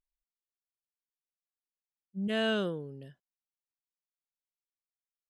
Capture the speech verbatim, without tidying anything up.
known,